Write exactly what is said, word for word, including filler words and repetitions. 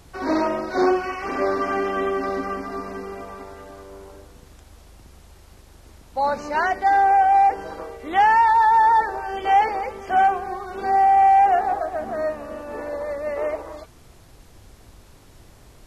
باشد لعل تو